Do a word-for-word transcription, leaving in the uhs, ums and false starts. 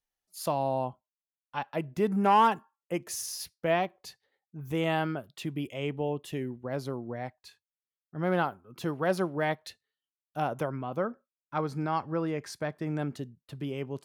saw, I, I did not expect them to be able to resurrect, or maybe not, to resurrect uh, their mother. I was not really expecting them to to be able